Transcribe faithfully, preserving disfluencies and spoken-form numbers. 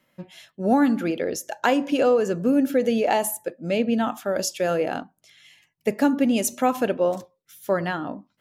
warned readers, the I P O is a boon for the U S, but maybe not for Australia. The company is profitable for now.